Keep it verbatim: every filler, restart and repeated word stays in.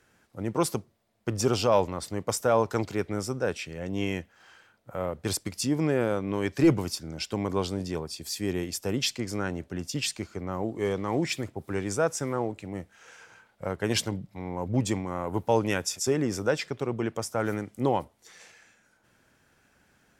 Он не просто поддержал нас, но и поставил конкретные задачи. И они э, перспективные, но и требовательные, что мы должны делать. И в сфере исторических знаний, политических, и нау- э, научных, популяризации науки мы, э, конечно, будем э, выполнять цели и задачи, которые были поставлены. Но